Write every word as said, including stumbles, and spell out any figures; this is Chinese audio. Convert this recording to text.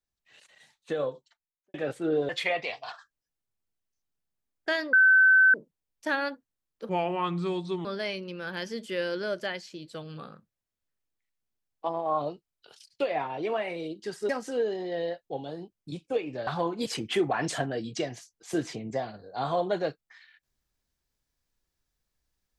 就这个是缺点了。但他滑完之后这么累，你们还是觉得乐在其中吗？哦、呃，对啊，因为就是像是我们一队的，然后一起去完成了一件事情这样子，然后那个